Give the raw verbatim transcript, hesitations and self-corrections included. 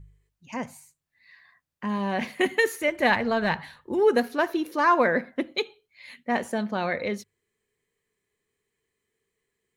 Yes. Uh, Senta, I love that. Ooh, the fluffy flower. That sunflower is